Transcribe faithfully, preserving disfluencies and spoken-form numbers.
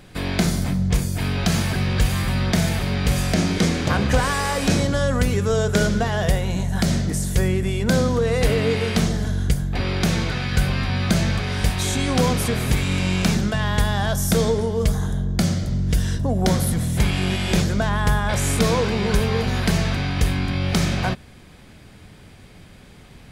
I'm crying a river, the night is fading away. She wants to feed my soul, wants to feed my soul.